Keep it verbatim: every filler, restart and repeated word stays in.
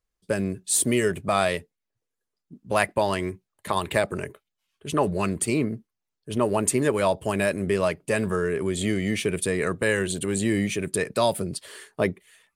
been smeared by blackballing Colin Kaepernick. There's no one team. There's no one team that we all point at and be like, Denver, it was you. You should have taken, or Bears, it was you. You should have taken Dolphins. Like,